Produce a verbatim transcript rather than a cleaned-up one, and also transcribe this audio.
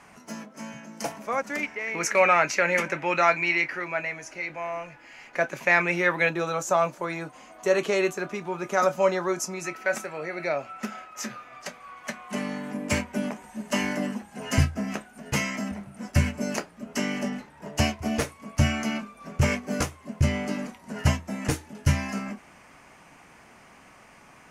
Four, three, days. What's going on? Chilling here with the Bulldog Media crew. My name is K-Bong. Got the family here. We're going to do a little song for you, dedicated to the people of the California Roots Music Festival. Here we go.